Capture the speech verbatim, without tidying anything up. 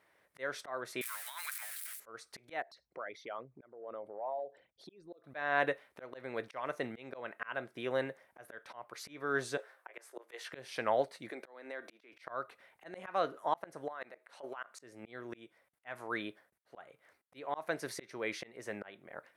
their star receiver along with multiple firsts to get Bryce Young, number one overall. He's looked bad. They're living with Jonathan Mingo and Adam Thielen as their top receivers. I guess Laviska Shenault you can throw in there, D J Chark. And they have an offensive line that collapses nearly every play. The offensive situation is a nightmare.